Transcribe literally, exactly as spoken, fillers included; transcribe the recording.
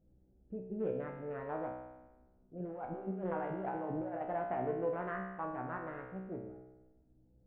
พี่พี่เห็นงานทำงานแล้วแบบไม่รู้อะด้วยเรื่องอะไรด้วยอารมณ์ด้วยอะไรก็แล้วแต่รวมๆแล้วนะความสามารถนาแค่ฝุ่น